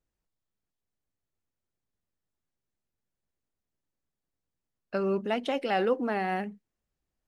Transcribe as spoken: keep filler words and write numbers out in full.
Ừ, blackjack là lúc mà